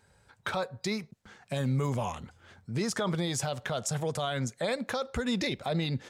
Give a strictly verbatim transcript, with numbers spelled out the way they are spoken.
cut deep, and move on. These companies have cut several times and cut pretty deep. I mean,